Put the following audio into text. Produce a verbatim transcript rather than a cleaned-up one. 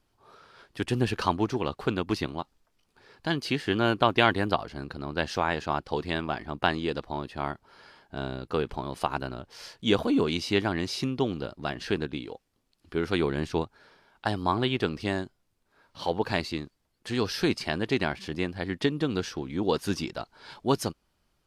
就真的是扛不住了，困得不行了。但其实呢，到第二天早晨，可能再刷一刷头天晚上半夜的朋友圈，呃，各位朋友发的呢，也会有一些让人心动的晚睡的理由。比如说有人说，哎呀，忙了一整天，好不开心，只有睡前的这点时间才是真正的属于我自己的，我怎么